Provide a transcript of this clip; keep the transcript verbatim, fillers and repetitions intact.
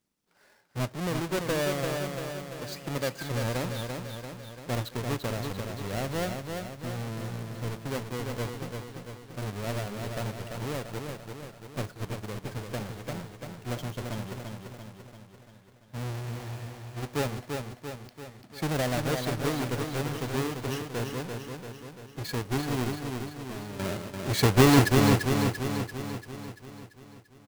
Να πούμε λίγο τα στοιχήματα της ημέρας. Παρασκευή Καρασιάδα, θεωρητικά πρόεδρο την Ελλάδα να κάνει το καλή, παρασκευή θα κάνει αυτά, τουλάχιστον σε κάνουμε. Λοιπόν, σήμερα να δώσει σε δύο υπερθέμους στο δύο προσωπικό, η Σεβίλη, η Σεβίλη,